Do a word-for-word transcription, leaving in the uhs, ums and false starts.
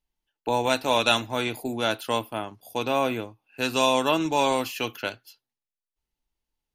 بابت آدمهای خوب اطرافم. خدایا هزاران بار شکرت.